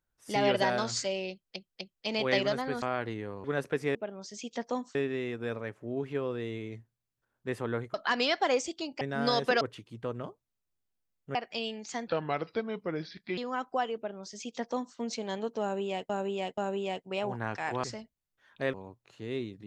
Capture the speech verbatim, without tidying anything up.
La Sí, o verdad no sea, sé. En, en- en el o en una Tayrona no especie, una especie pero no sé si está todo. de, de, de refugio, de, de zoológico. A mí me parece que en, Ca- No hay nada de no, eso, pero o chiquito, ¿no? en Santa Santa Marta me parece que hay un acuario, pero no sé si está todo funcionando todavía, todavía, todavía. Voy a Una buscar, no acuario. sé. Ok,